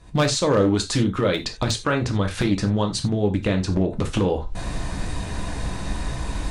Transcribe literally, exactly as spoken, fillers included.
My sorrow was too great. I sprang to my feet and once more began to walk the floor.